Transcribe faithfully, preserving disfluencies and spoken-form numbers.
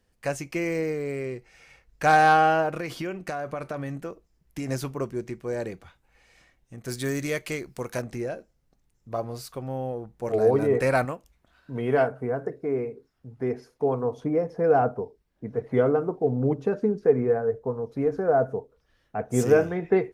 Casi que cada región, cada departamento tiene su propio tipo de arepa. Entonces yo diría que por cantidad vamos como por la Oye, delantera, ¿no? mira, fíjate que desconocía ese dato y te estoy hablando con mucha sinceridad, desconocí ese dato. Aquí Sí. realmente